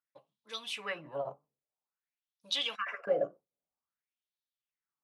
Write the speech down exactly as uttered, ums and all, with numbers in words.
扔去喂鱼了。你这句话是对的。